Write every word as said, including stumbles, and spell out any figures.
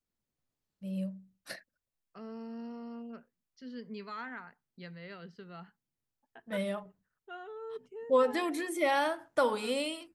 没有。呃，就是尼瓦拉也没有是吧？没有。啊，天呐，我就之前抖音